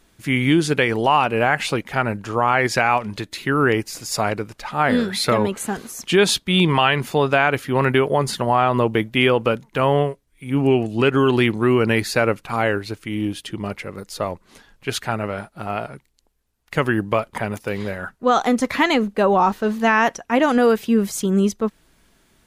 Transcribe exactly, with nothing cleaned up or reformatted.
if you use it a lot, it actually kind of dries out and deteriorates the side of the tire. Mm, so that makes sense. Just be mindful of that. If you want to do it once in a while, no big deal, but don't, you will literally ruin a set of tires if you use too much of it. So just kind of a uh, cover your butt kind of thing there. Well, and to kind of go off of that, I don't know if you've seen these before.